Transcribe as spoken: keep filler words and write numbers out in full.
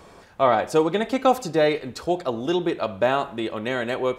All right, so we're going to kick off today and talk a little bit about the Onera network.